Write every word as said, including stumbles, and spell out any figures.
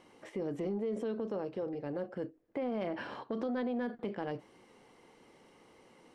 癖は全然そういうことが興味がなくって、大人になってから